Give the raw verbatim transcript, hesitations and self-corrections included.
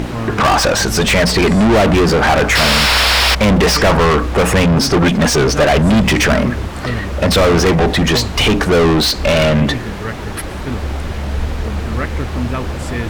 process. It's a chance to get new ideas of how to train and discover the things, the weaknesses that I need to train. And so I was able to just take those and director comes out and says